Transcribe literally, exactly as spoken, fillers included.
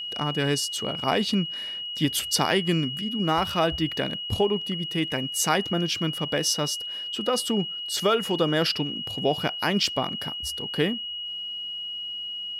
A D H S zu erreichen, dir zu zeigen, wie du nachhaltig deine Produktivität, dein Zeitmanagement verbesserst, sodass du zwölf oder mehr Stunden pro Woche einsparen kannst, okay?